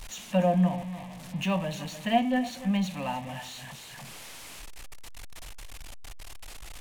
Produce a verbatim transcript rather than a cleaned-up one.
Però no, joves estrelles més blaves.